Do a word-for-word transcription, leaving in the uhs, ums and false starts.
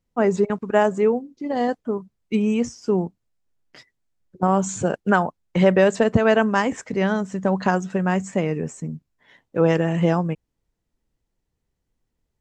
Eles vinham pro Brasil direto. Isso. Nossa, não. Rebeldes foi até eu era mais criança, então o caso foi mais sério, assim. Eu era realmente.